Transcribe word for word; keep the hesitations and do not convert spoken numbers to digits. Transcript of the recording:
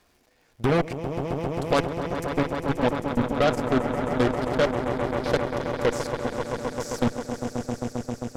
Donc, trois base que chaque